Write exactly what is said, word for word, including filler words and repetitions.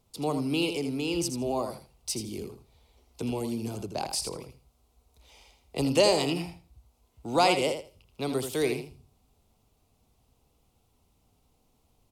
It's more mean, it means more to you the more you know the backstory. And then write it, number three.